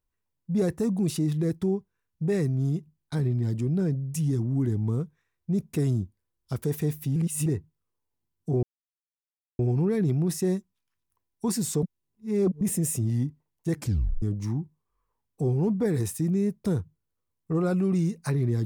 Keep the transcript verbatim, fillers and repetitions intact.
Bí atẹ́gùn ṣe lẹ tó, bẹ́ẹ̀ ni arìnrìn-àjò náà di ẹ̀wù rẹ̀ mọ́. Níkẹyìn, afẹ́fẹ́ fi í sílẹ̀. Òòrùn rẹ́rìn-ín músẹ́, ó sì sọ pé nísinsìnyí jẹ́ kí n gbìyànjú. Òòrùn bẹ̀rẹ̀ sí ní tàn rọ́lá lórí arìnrìn-àjò